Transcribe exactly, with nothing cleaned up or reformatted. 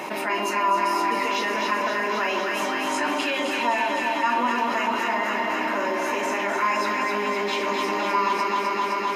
a friend's house because she doesn't have her lights. Some kids have not wanted to play with her because they said her eyes were green and she looked at her mom.